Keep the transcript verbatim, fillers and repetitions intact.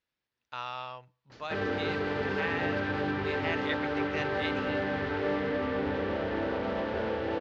Um, but it had it had everything that any